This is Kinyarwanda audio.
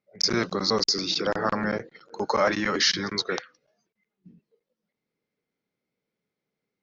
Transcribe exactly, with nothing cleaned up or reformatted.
nzego zose z ishyirahamwe kuko ariyo ishinzwe